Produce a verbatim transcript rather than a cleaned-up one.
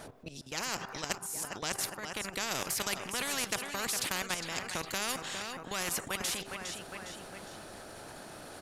yeah, let's let's freaking go. So like literally the first time I met Coco was when she when she when she